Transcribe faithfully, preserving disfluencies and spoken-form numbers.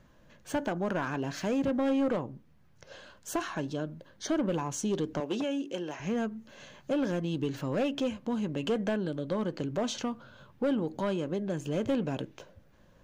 ستمر على خير ما يرام. صحيا شرب العصير الطبيعي العنب الغني بالفواكه مهم جدا لنضارة البشرة والوقاية من نزلات البرد.